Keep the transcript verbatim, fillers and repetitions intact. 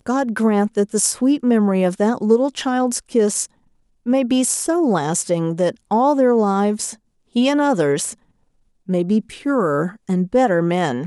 God grant that the sweet memory of that little child's kiss may be so lasting that all their lives, he and others, may be purer and better men.